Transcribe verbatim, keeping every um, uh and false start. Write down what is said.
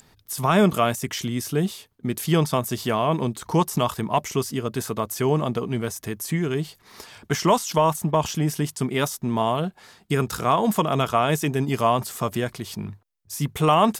neunzehnhundertzweiunddreißig schließlich, mit vierundzwanzig Jahren und kurz nach dem Abschluss ihrer Dissertation an der Universität Zürich, beschloss Schwarzenbach schließlich zum ersten Mal, ihren Traum von einer Reise in den Iran zu verwirklichen. Sie plant